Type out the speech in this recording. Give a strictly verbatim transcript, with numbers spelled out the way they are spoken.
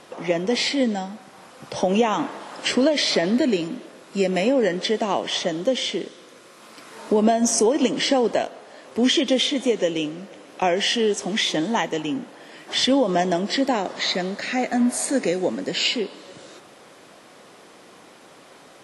人的事呢？同样，除了神的灵，也没有人知道神的事。我们所领受的不是这世界的灵，而是从神来的灵，使我们能知道神开恩赐给我们的事。